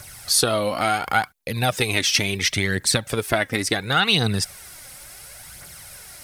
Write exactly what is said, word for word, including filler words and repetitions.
So uh, I, nothing has changed here except for the fact that he's got Nani on his